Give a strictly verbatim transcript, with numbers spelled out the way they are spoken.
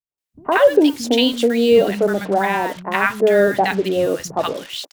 How do things change for you and for McGrad after that video is published?